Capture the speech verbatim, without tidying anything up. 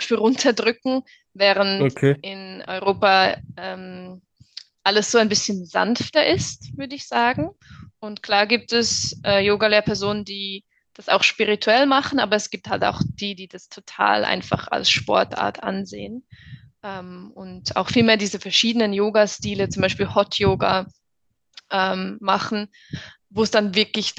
für runterdrücken, während okay. in Europa ähm, alles so ein bisschen sanfter ist, würde ich sagen. Und klar gibt es äh, Yoga-Lehrpersonen, die das auch spirituell machen, aber es gibt halt auch die, die das total einfach als Sportart ansehen. Ähm, und auch viel mehr diese verschiedenen Yoga-Stile, zum Beispiel Hot Yoga, ähm, machen, wo es dann wirklich